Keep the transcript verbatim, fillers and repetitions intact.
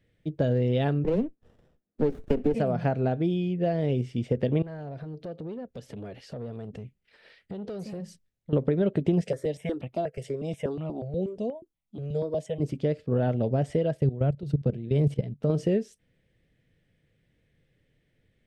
de hambre, pues te empieza a Sí. bajar la vida y si se termina bajando toda tu vida, pues te mueres, obviamente. Sí. Entonces, lo primero que tienes que hacer siempre, cada que se inicia un nuevo mundo, no va a ser ni siquiera explorarlo, va a ser asegurar tu supervivencia. Entonces,